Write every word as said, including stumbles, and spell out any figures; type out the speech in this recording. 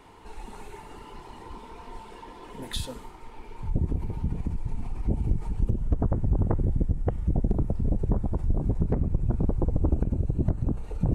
mixture.